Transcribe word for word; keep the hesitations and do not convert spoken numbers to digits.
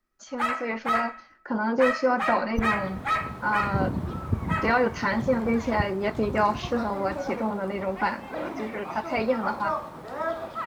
轻，所以说可能就需要找那种呃比较有弹性，并且也比较适合我体重的那种板子，就是它太硬的话，